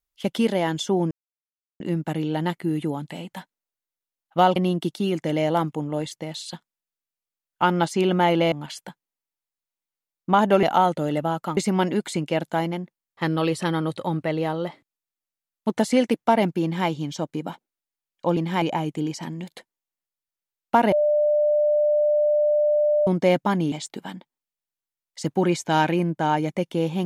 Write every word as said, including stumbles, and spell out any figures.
ja kireän suun ympärillä näkyy juonteita. Valkeninki kiiltelee lampun loisteessa. Anna silmäilee ngasta. Mahdolle aaltoilevaa kansimman yksinkertainen, hän oli sanonut ompelijalle. Mutta silti parempiin häihin sopiva. Olin häi äiti lisännyt. Pare tuntee paniestyvän. Se puristaa rintaa ja tekee henkeä.